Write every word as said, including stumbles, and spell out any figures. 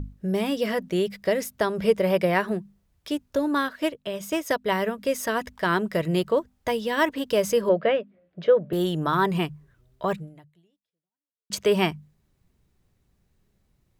मैं यह देख कर स्तंभित रह गया हूँ कि तुम आख़िर ऐसे सप्लायरों के साथ काम करने को तैयार भी कैसे हो गए जो बेईमान हैं और नकली खिलौने बेचते हैं।